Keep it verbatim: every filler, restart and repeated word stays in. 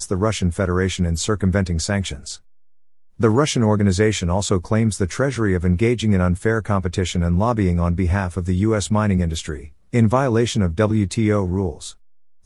the Russian Federation in circumventing sanctions. The Russian organization also claims the Treasury of engaging in unfair competition and lobbying on behalf of the U S mining industry, in violation of W T O rules.